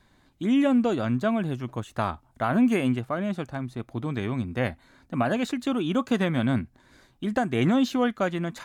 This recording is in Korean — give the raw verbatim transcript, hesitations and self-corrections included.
일 년 더 연장을 해줄 것이다라는 게 이제 파이낸셜 타임스의 보도 내용인데 만약에 실제로 이렇게 되면은 일단 내년 시월까지는